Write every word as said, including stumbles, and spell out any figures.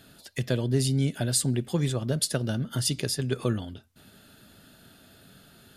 est alors désigné à l'Assemblée provisoire d'Amsterdam ainsi qu'à celle de Hollande.